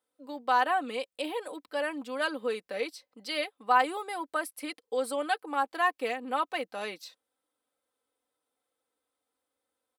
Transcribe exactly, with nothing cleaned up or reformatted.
गुब्बारामे एहन उपकरण जुड़ल होइत अछि जे वायुमे उपस्थित ओजोनक मात्राकेँ नपैत अछि।